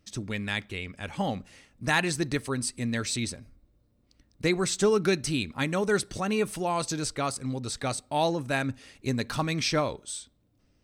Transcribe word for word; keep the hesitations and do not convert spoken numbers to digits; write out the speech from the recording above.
to win that game at home. That is the difference in their season. They were still a good team. I know there's plenty of flaws to discuss, and we'll discuss all of them in the coming shows.